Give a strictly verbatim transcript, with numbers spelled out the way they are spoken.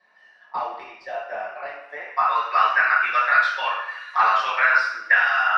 Ha utilitzat Renfe per l'alternativa transport a les obres de